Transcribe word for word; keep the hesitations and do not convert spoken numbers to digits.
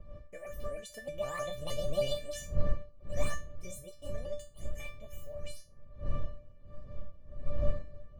It refers to the God of many names. That is the immanent and active force.